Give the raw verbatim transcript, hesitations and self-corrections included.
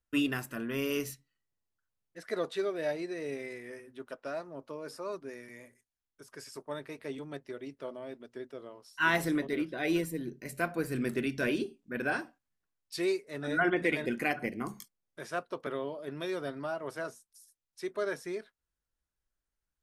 ruinas tal vez. Es que lo chido de ahí de Yucatán o todo eso, de es que se supone que ahí cayó un meteorito, ¿no? El meteorito de los Ah, es el dinosaurios. meteorito, ahí es el, está pues el meteorito ahí, ¿verdad? Sí, en No el, el en meteorito, el el, cráter, ¿no? exacto, pero en medio del mar, o sea, s- sí puedes ir,